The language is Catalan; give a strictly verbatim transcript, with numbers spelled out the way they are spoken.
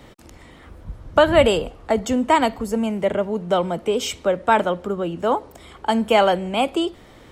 Pagaré adjuntant acusament de rebut del mateix per part del proveïdor en què l'admeti